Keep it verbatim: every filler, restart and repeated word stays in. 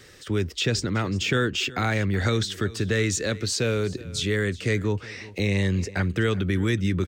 With Chestnut Mountain Church. I am your host for today's episode, Jared Cagle, and I'm thrilled to be with you